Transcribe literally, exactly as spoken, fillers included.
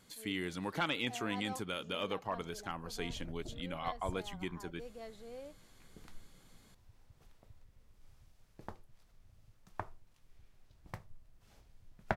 fears. And we're kind of entering into the, the other part of this conversation, which, you know, I'll, I'll let you get into the...